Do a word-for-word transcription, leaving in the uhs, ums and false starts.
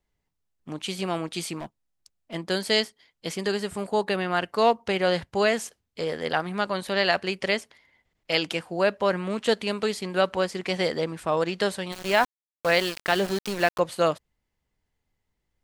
Muchísimo, muchísimo. Entonces, eh, siento que ese fue un juego que me marcó, pero después, eh, de la misma consola de la Play tres, el que jugué por mucho tiempo y sin duda puedo decir que es de, de mis favoritos hoy en día, fue el Call of Duty Black Ops dos.